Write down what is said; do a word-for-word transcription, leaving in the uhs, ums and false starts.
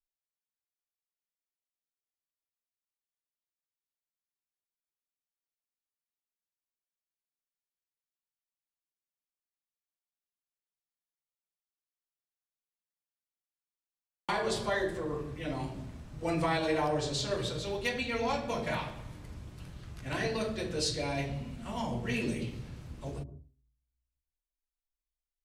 I was fired for, you know, one violate hours of service. I said, well, get me your logbook out. And I looked at this guy, oh, really? Oh,